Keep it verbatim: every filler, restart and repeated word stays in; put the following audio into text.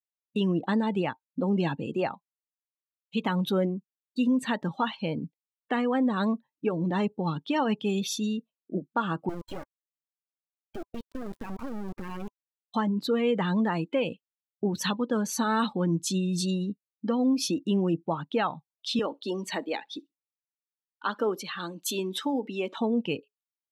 因为安那抓拢抓袂了。迄当阵，警察就发现台湾人用来跋筊的家私有百几种。伫一九三五年代，犯罪人内底有差不多三分之二，拢是因为跋筊去互警察抓去。啊，阁有一项真趣味的统计，